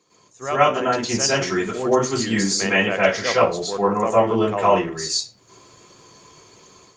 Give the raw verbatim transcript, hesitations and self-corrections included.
Throughout the nineteenth century, the forge was used to manufacture shovels for Northumberland collieries.